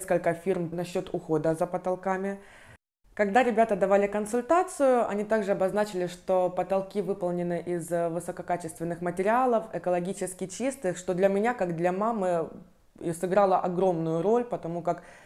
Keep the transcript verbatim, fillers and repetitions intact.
несколько фирм насчет ухода за потолками. Когда ребята давали консультацию, они также обозначили, что потолки выполнены из высококачественных материалов, экологически чистых, что для меня, как для мамы, сыграло огромную роль, потому как